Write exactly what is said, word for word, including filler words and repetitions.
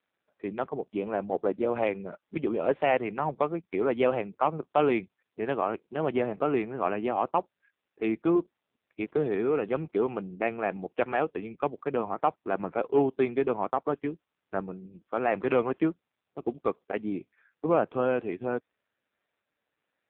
thì nó có một dạng là một là giao hàng, ví dụ như ở xa thì nó không có cái kiểu là giao hàng có có liền, thì nó gọi nếu mà giao hàng có liền nó gọi là giao hỏa tốc. Thì cứ thì cứ hiểu là giống kiểu mình đang làm một trăm áo, tự nhiên có một cái đơn hỏa tốc là mình phải ưu tiên cái đơn hỏa tốc đó trước, là mình phải làm cái đơn đó trước. Nó cũng cực, tại vì lúc đó là thuê thì thuê